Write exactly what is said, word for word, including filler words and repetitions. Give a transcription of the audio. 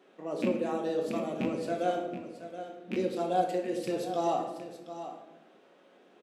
الرسول عليه الصلاة والسلام في صلاة الاستسقاء